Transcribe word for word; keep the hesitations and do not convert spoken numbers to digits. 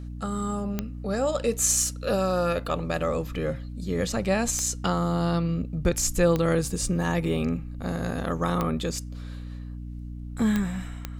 Um, well, it's uh, gotten better over the years, I guess, um, but still there is this nagging uh, around just... Uh,